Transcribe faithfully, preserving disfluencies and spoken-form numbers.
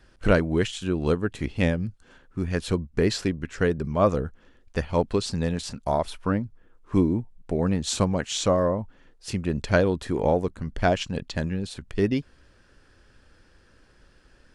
Could I wish to deliver to him who had so basely betrayed the mother, the helpless and innocent offspring, who, born in so much sorrow, seemed entitled to all the compassionate tenderness of pity?